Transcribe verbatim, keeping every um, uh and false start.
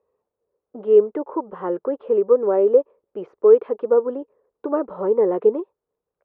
গেমটো খুব ভালকৈ খেলিব নোৱাৰিলে পিছ পৰি থাকিবা বুলি তোমাৰ ভয় নালাগেনে?